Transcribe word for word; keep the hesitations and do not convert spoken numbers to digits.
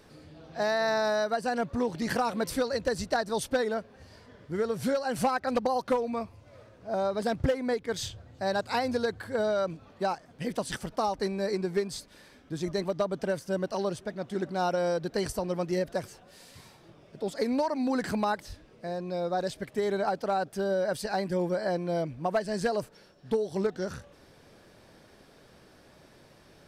Uh, wij zijn een ploeg die graag met veel intensiteit wil spelen. We willen veel en vaak aan de bal komen. Uh, we zijn playmakers. En uiteindelijk uh, ja, heeft dat zich vertaald in, uh, in de winst. Dus ik denk wat dat betreft, uh, met alle respect natuurlijk naar uh, de tegenstander, want die heeft echt het ons enorm moeilijk gemaakt. En uh, wij respecteren uiteraard uh, F C Eindhoven, en, uh, maar wij zijn zelf dolgelukkig.